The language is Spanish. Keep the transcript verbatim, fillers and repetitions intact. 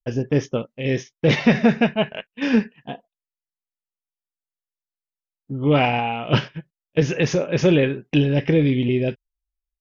Las detesto. Este. Wow. Eso, eso le, le da credibilidad.